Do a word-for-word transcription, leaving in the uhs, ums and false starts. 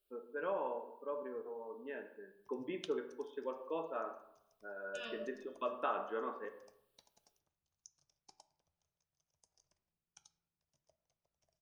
però proprio niente, convinto che fosse qualcosa eh, che desse un vantaggio, no? Se